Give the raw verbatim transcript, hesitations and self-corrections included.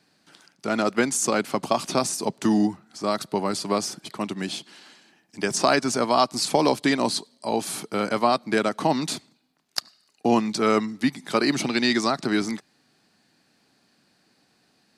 deine Adventszeit verbracht hast, ob du sagst, boah, weißt du was, ich konnte mich in der Zeit des Erwartens voll auf den aus, auf, äh, erwarten, der da kommt. Und ähm, wie gerade eben schon René gesagt hat, wir sind